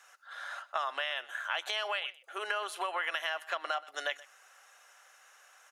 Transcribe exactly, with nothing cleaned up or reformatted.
Oh man, I can't wait. Who knows what we're going to have coming up in the next